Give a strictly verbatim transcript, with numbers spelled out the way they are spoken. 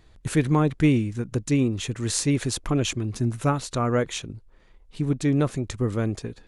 If it might be that the dean should receive his punishment in that direction, he would do nothing to prevent it.